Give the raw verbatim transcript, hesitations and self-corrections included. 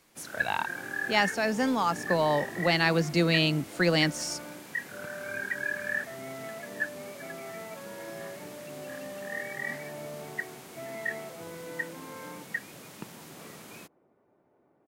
for that? Yeah, so I was in law school when I was doing freelance.